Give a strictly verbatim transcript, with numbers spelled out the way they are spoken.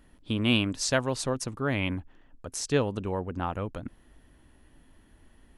He named several sorts of grain, but still the door would not open.